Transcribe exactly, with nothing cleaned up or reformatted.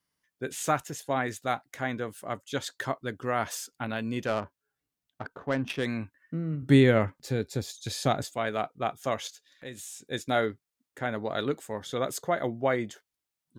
that satisfies that kind of, I've just cut the grass and I need a a quenching mm. beer to, to to satisfy that that thirst is is now kind of what I look for. So that's quite a wide